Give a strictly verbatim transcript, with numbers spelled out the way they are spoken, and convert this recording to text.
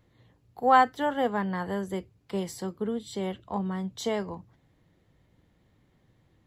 cuatro rebanadas de queso gruyere o manchego,